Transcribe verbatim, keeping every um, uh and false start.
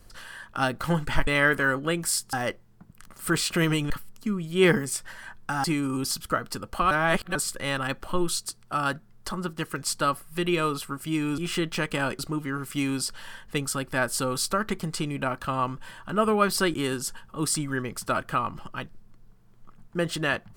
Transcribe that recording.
Uh, going back there, there are links uh, for streaming a few years uh, to subscribe to the podcast, and I post uh, tons of different stuff, videos, reviews. You should check out movie reviews, things like that. So start to continue dot com. Another website is O C remix dot com. I mentioned that